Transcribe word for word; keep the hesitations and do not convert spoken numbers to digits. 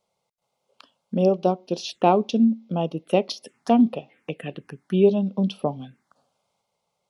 Mail dokter Stouten mei de tekst: Tanke, ik ha de papieren ûntfongen.